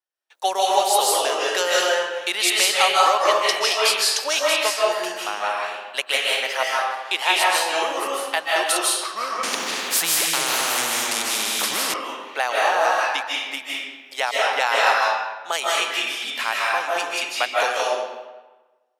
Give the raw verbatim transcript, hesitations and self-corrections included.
Cô robot số lượngเกิน It is made of broken twigs twigs ก็คือกิ่งไม้เล็กๆนะครับ It has no roof and looks crude C R crude แปลว่าดิกดิกยาวยาวไม่พิถีพิถันไม่วิจิตรบรรจง